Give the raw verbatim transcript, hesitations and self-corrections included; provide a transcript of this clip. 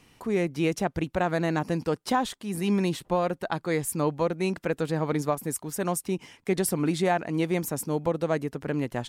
Ako je dieťa pripravené na tento ťažký zimný šport, ako je snowboarding, pretože hovorím z vlastnej skúsenosti, keďže som lyžiar a neviem sa snowboardovať, je to pre mňa ťažké.